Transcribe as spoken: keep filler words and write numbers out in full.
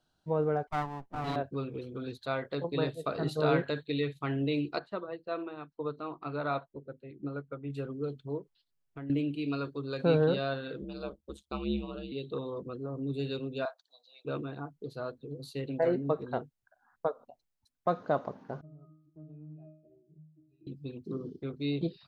बहुत बड़ा हाँ, हाँ, हाँ, यार। बिल्कुल बिल्कुल स्टार्टअप तो के लिए फ- मैनेजमेंट हो गई। स्टार्टअप के लिए फंडिंग। अच्छा भाई साहब, मैं आपको बताऊं, अगर आपको कतई मतलब कभी जरूरत हो फंडिंग की, मतलब कुछ लगे कि हाँ यार मतलब कुछ कमी हो रही है, तो मतलब मुझे जरूर याद कीजिएगा, मैं आपके साथ जो है शेयरिंग भाई, करने के पक्का लिए। पक्का पक्का पक्का। हाँ, तो जरूर याद करेंगे। बिल्कुल, क्योंकि कि